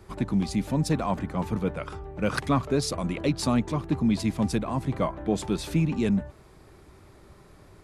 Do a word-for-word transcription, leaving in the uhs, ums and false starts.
Klagtekommissie van Suid-Afrika verwittig. Rig klagtes aan die Uitsaai Klagtekommissie van Suid-Afrika, posbus vier een